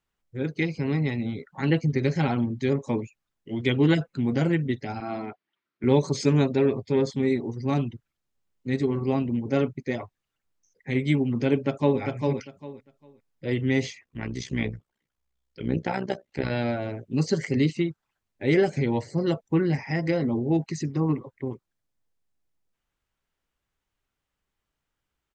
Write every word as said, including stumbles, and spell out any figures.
غير كده كمان يعني عندك انت داخل على مونديال قوي، وجابوا لك مدرب بتاع اللي هو خسرنا دوري الابطال اسمه ايه، اورلاندو، نادي اورلاندو المدرب بتاعه، هيجيبوا المدرب ده قوي على فكره. طيب ماشي، ما عنديش مانع. طب انت عندك آه، نصر خليفي قايل لك هيوفر لك كل حاجه لو هو كسب دوري الابطال.